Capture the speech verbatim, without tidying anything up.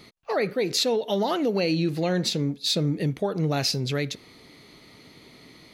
All right, great. So along the way, you've learned some some important lessons, right?